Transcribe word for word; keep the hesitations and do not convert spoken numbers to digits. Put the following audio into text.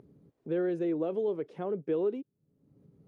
there is a level of accountability